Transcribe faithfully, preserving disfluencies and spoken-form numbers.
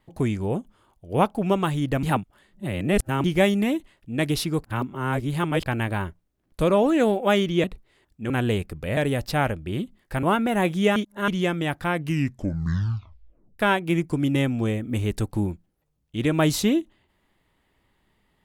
kũigwo gwa kuma mahinda hamu na igai-inĩ na gĩcigo gĩhamaikanaga. Toro ũyũ wa iria na Lake Beria Chalbi kana wameragia iria mĩaka ngiri ikũmi ka ngiri ikũmi na ĩmwe mĩhĩtũku. Irĩma ici